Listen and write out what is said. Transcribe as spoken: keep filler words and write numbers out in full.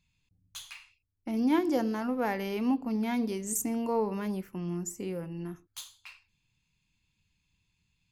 Ennyanja Nnalubaale y'emu ku nnyanja ezisinga obumanyifu mu nsi yonna.